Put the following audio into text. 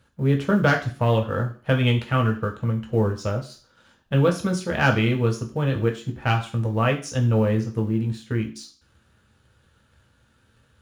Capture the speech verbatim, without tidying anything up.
We had turned back to follow her, having encountered her coming towards us, and Westminster Abbey was the point at which he passed from the lights and noise of the leading streets.